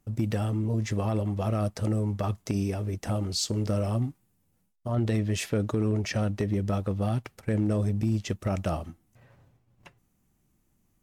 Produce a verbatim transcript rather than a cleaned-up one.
Abhidam Ujvalam Bharatanum Bhakti Avitam Sundaram Ande Vishva Guruncha Divya Bhagavat Prem Nohi Bija Pradam.